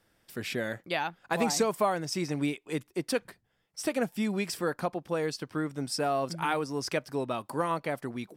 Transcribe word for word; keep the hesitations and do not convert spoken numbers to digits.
for sure. Yeah. I Why? think so far in the season, we it, it took it's taken a few weeks for a couple players to prove themselves. Mm-hmm. I was a little skeptical about Gronk after week